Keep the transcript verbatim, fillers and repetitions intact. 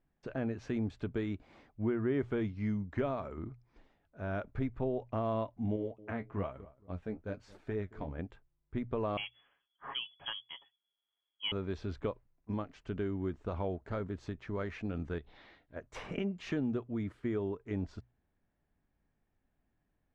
and it seems to be wherever you go, uh, people are more aggro. I think that's a fair comment. People are... Whether this has got much to do with the whole COVID situation and the uh, tension that we feel in society.